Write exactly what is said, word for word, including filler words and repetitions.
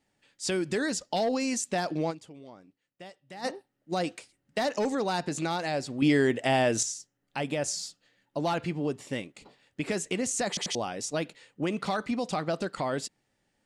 So there is always that one-to-one. That, that like, that overlap is not as weird as, I guess, a lot of people would think. Because it is sexualized. Like, when car people talk about their cars,